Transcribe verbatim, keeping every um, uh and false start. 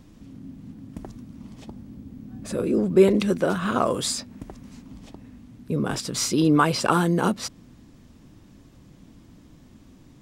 So you've been to the house. You must have seen my son upstairs.